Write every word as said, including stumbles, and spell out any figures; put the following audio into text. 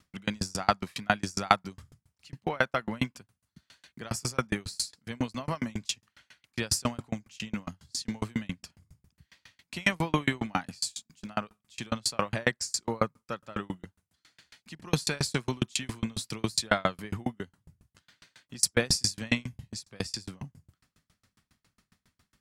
organizado, finalizado. Que poeta aguenta? Graças a Deus, vemos novamente. Criação é contínua, se movimenta. Quem evoluiu mais? Tiranossauro Rex ou a tartaruga? Que processo evolutivo nos trouxe a verruga? Espécies vêm, espécies vão.